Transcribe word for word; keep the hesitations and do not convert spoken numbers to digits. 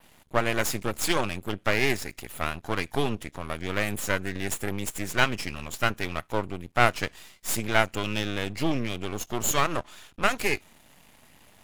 qual è la situazione in quel paese che fa ancora i conti con la violenza degli estremisti islamici nonostante un accordo di pace siglato nel giugno dello scorso anno, ma anche